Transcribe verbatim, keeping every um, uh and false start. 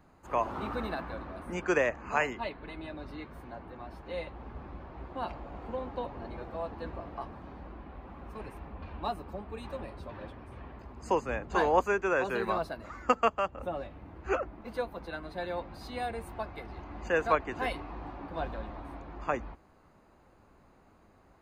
肉になっております。肉で、はい、はい、プレミアム ジーエックス になってまして、まあフロント何が変わってるか、あ、そうですね。まずコンプリート名紹介します。そうですね。ちょっと忘れてたでしょ、はい、忘れてましたね。そうね。一応こちらの車両 シーアールエス パッケージ シーアールエス パッケージ、はい、組まれております。はい。